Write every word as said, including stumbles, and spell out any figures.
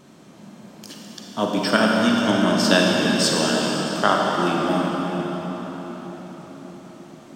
I'll be traveling home on Saturday, so I probably won't